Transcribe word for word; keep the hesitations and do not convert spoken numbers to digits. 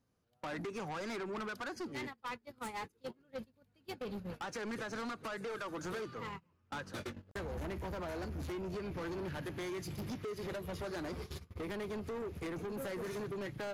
Per day কি হয় না এরকম কোনো ব্যাপার আছে কি? না না পার ডে হয়, আজকে এগুলো রেডি করতে গিয়ে দেরি হয়েছে। আচ্ছা এমনি তাছাড়া আমরা পার ডে ওটা করছো তাই তো? আচ্ছা দেখো অনেক কথা বাড়ালাম, পেন গিয়ে আমি পরে কিন্তু আমি হাতে পেয়ে গেছি, কি কি পেয়েছি সেটা ফার্স্ট জানাই। এখানে কিন্তু এরকম সাইজের কিন্তু তুমি একটা